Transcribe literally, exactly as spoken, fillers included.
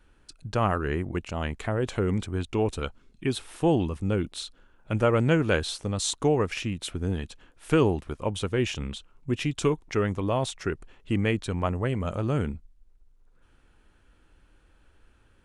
diary, which I carried home to his daughter, is full of notes, and there are no less than a score of sheets within it, filled with observations, which he took during the last trip he made to Mananuema alone.